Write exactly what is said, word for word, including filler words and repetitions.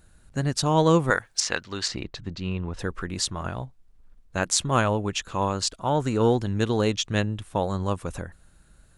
"Then it's all over," said Lucy to the dean with her pretty smile, that smile which caused all the old and middle-aged men to fall in love with her.